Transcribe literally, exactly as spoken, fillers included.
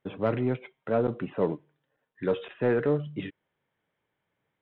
los barrios Prado Pinzón, Los Cedros y sus